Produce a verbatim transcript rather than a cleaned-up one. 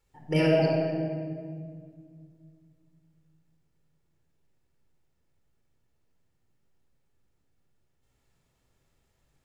De verdad.